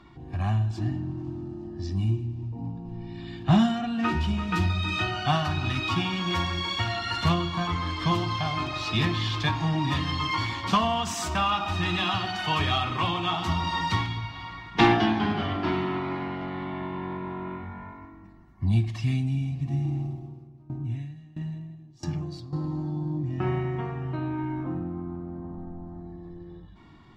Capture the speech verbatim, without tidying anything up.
razem z nim. Arlekinie, Arlekinie, kto tak kochać jeszcze umie? To ostatnia twoja rola. Nikt jej nigdy nie zrozumie.